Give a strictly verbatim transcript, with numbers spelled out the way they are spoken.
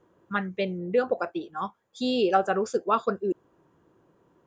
มันเป็นเรื่องปกติเนาะที่เราจะรู้สึกว่าคนอื่น